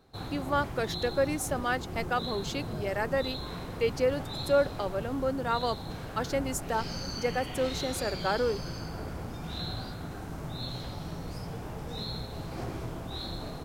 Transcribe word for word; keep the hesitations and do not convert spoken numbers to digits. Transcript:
किंवा कश्टकरी समाज हेका भौशीक येरादारी तेचेरूच चड अवलंबून रावप अशें दिसता जेका चडशें सरकारूय